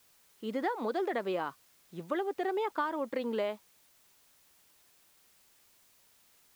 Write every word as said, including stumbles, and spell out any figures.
இதுதான் முதல் தடவையா இவ்வளவு திறமையா கார் ஓட்டுறீங்களே?